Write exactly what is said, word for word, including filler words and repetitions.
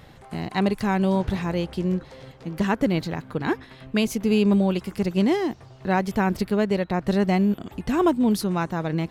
ඇමරිකානු ප්‍රහාරයකින් ඝාතනයට ලක් වුණා. මේ සිදුවීම මූලික කරගෙන රාජ්‍යතාන්ත්‍රිකව දෙරට අතර දැන් ඉතාමත් මුණුසුම් වාතාවරණයක්